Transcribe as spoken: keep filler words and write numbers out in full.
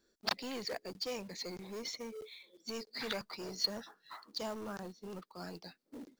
mabwiriza agenga serivisi z ikwirakwiza ry amazi mu Rwanda